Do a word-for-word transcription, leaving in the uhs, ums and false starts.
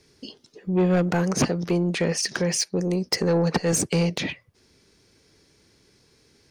River banks have been dressed gracefully to the water's edge.